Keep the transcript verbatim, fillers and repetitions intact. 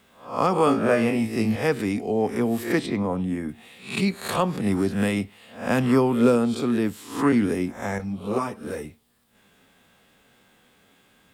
I won't lay anything heavy or ill-fitting on you. Keep company with me, and you'll learn to live freely and lightly.